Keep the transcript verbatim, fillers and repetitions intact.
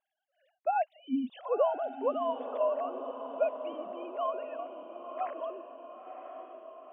و هیچ کدام از گناهکاران و بی‌دینان